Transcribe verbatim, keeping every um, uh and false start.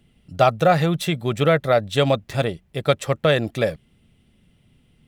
ଦାଦ୍ରା ହେଉଛି ଗୁଜରାଟ ରାଜ୍ୟ ମଧ୍ୟରେ ଏକ ଛୋଟ ଏନକ୍ଲେଭ ।